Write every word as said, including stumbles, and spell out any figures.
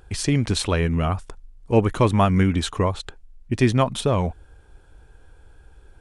I seem to slay in wrath, or because my mood is crossed. It is not so.